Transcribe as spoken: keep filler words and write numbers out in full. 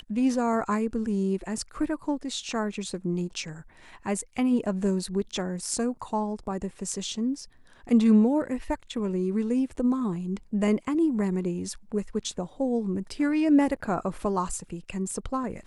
These are, I believe, as critical dischargers of nature as any of those which are so called by the physicians, and do more effectually relieve the mind than any remedies with which the whole materia medica of philosophy can supply it.